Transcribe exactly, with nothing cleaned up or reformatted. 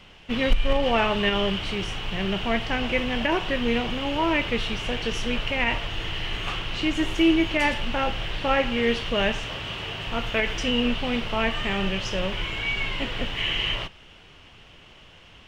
Here for a while now, and she's having a hard time getting adopted. We don't know why, because she's such a sweet cat. She's a senior cat, about five years plus, about thirteen point five pounds or so.